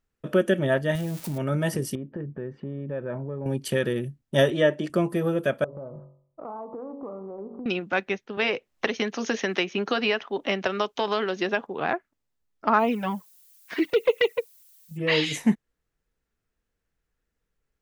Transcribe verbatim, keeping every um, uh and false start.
puede terminar ya en como unos mesecitos, entonces sí, la verdad es un juego muy chévere. ¿Y a, y a ti con qué juego te ha pasado? Ay, creo que con Genshin Impact que estuve trescientos sesenta y cinco días ju- entrando todos los días a jugar. Ay, no. Dios.